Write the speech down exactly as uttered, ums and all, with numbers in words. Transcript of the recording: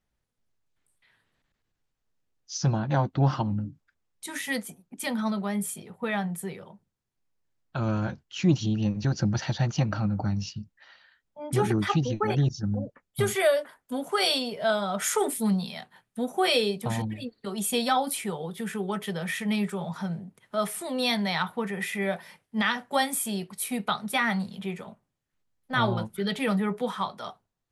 是吗？要多好呢？就是健健康的关系会让你自由。呃，具体一点，就怎么才算健康的关系？嗯，就是有有具体的他不会例子吗？不就嗯，是不会呃束缚你，不会就是对哦，你有一些要求，就是我指的是那种很呃负面的呀，或者是拿关系去绑架你这种，那我哦，觉得这种就是不好的。